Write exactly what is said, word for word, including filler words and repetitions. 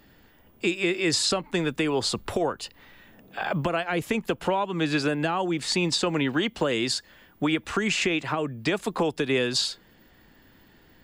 is something that they will support. Uh, but I, I think the problem is, is that now we've seen so many replays, we appreciate how difficult it is